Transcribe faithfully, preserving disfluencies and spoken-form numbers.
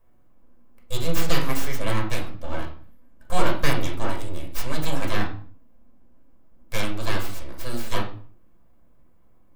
已经知道它需求量变很多了，过了半年，过了一年，请问金合家别人不知道的事情了，这是这样。